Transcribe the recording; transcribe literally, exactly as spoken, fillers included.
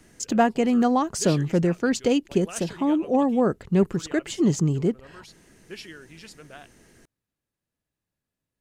It's about getting naloxone for their first aid kits at home or work. No prescription is needed. This year, he's just been bad.